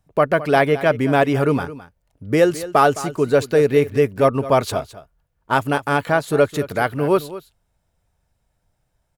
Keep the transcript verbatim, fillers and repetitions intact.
पटक लागेका बिमारीहरूमा बेल्स पाल्सीको जस्तै रेखदेख गर्नुपर्छ। आफ्ना आँखा सुरक्षित राख्नुहोस्।